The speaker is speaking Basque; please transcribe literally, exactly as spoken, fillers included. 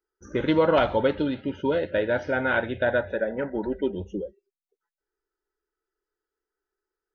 Zirriborroak hobetu dituzue eta idazlana argitaratzeraino burutu duzue.